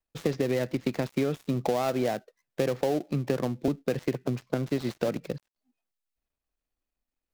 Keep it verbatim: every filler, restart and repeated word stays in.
procés de beatificació s'incoà aviat, però fou interromput per circumstàncies històriques.